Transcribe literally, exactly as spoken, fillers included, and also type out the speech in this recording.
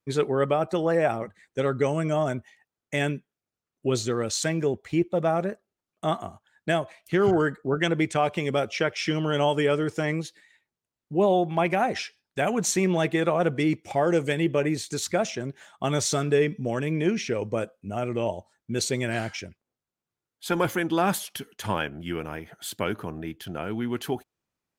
that we're about to lay out that are going on. And was there a single peep about it? Uh-uh. Now, here we're we're going to be talking about Chuck Schumer and all the other things. Well, my gosh, that would seem like it ought to be part of anybody's discussion on a Sunday morning news show, but not at all. Missing in action. So, my friend, last time you and I spoke on Need to Know, we were talking